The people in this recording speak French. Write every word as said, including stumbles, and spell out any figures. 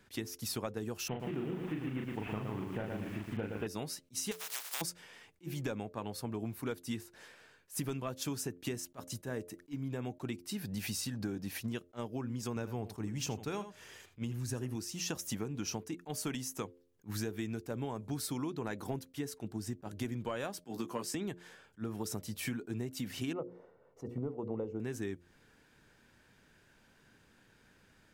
pièce qui sera d'ailleurs chantée le onze février prochain dans le cadre du festival de présence, ici à France, évidemment par l'ensemble Room Full of Tears. Steven Bradshaw, cette pièce Partita est éminemment collective, difficile de définir un rôle mis en avant entre les huit chanteurs, mais il vous arrive aussi, cher Steven, de chanter en soliste. Vous avez notamment un beau solo dans la grande pièce composée par Gavin Bryars pour The Crossing. L'œuvre s'intitule A Native Hill. C'est une œuvre dont la genèse est